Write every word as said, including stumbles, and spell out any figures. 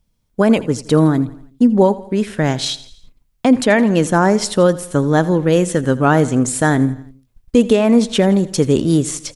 When it was dawn, he woke refreshed, and turning his eyes towards the level rays of the rising sun, began his journey to the east.